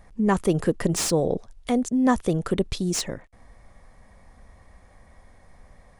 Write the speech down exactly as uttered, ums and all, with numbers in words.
Nothing could console, and nothing could appease her.